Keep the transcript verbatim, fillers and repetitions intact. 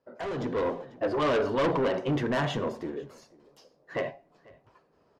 eligible, as well as local and international students.